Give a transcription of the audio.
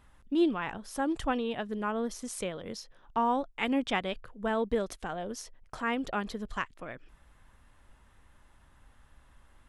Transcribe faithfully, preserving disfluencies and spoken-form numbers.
Meanwhile, some twenty of the Nautilus's sailors, all energetic, well-built fellows, climbed onto the platform.